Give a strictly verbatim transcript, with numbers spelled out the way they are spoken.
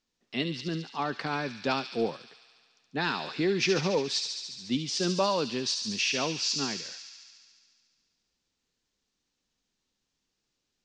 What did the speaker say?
ensman archive dot org. Now, here's your host, the symbologist, Michelle Snyder.